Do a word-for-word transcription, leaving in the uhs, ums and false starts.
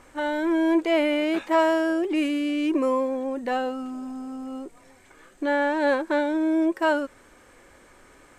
để thơ ly mù đầu na khâu